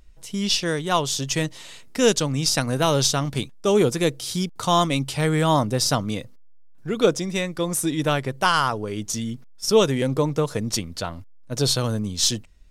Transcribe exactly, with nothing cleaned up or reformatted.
T 恤、钥匙圈，各种你想得到的商品都有这个 Keep calm and carry on 在上面。如果今天公司遇到一个大危机，所有的员工都很紧张，那这时候呢，你是